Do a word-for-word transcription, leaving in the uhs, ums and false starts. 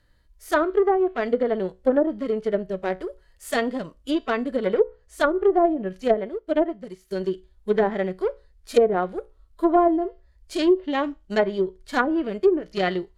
సాంప్రదాయ పండుగలను పునరుద్ధరించడంతో పాటు సంఘం ఈ పండుగలలో సాంప్రదాయ నృత్యాలను పునరుద్ధరిస్తుంది. ఉదాహరణకు చెరావు, కువాల్లం, చెంహ్లాం మరియు ఛాయి వంటి నృత్యాలు.